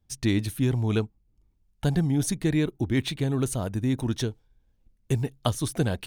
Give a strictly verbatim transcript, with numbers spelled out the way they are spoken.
Stage fear മൂലം തന്റെ music career ഉപേക്ഷിക്കാനുള്ള സാധ്യതയെക്കുറിച്ച് എന്നെ അസ്വസ്ഥനാക്കി.